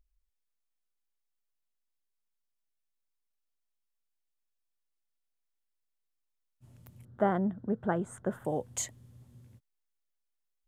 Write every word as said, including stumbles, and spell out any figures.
Then replace the foot.